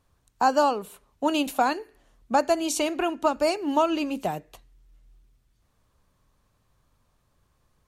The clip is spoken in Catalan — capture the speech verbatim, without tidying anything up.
Adolf, un infant, va tenir sempre un paper molt limitat.